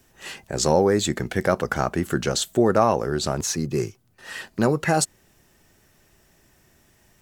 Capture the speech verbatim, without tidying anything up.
As always, you can pick up a copy for just four dollars on C D. Now, with past